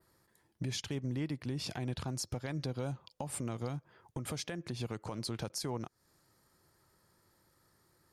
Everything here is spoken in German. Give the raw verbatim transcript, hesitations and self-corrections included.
Wir streben lediglich eine transparentere, offenere und verständlichere Konsultation an.